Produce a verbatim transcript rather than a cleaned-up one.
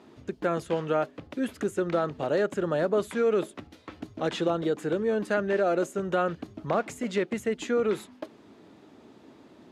Yaptıktan sonra üst kısımdan para yatırmaya basıyoruz. Açılan yatırım yöntemleri arasından Maxi Cep'i seçiyoruz.